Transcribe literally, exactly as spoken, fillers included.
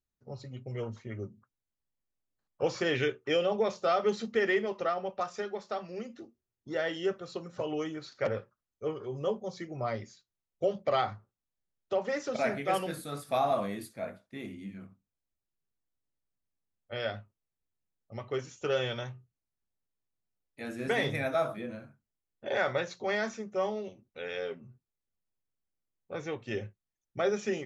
Consegui comer um fígado. Ou seja, eu não gostava, eu superei meu trauma, passei a gostar muito, e aí a pessoa me falou isso, cara, eu, eu não consigo mais comprar. Talvez se eu Pra que que sentar as num. pessoas falam isso, cara? Que terrível. É, é uma coisa estranha, né? E às vezes nem tem Bem, nada a ver, né? é, mas conhece então, é, fazer o quê? Mas assim,